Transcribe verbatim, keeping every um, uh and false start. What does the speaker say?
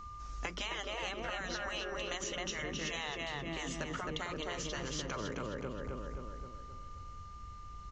Again, the Emperor's winged messenger Jet is the protagonist of the story.